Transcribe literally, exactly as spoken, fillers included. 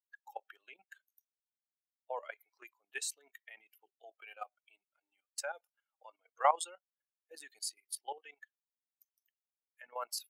copy link, or I can click on this link and it will open it up in a new tab on my browser. As you can see, it's loading, and once